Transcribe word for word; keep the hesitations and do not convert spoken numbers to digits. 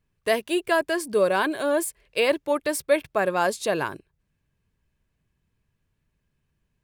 تحقیقاتس دوران ٲس ایئرپورٹس پٮ۪ٹھ پرواز چلان۔